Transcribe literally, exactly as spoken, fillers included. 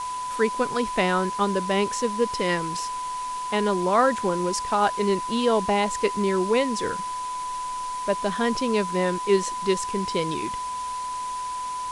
frequently found on the banks of the Thames, and a large one was caught in an eel basket near Windsor, but the hunting of them is discontinued.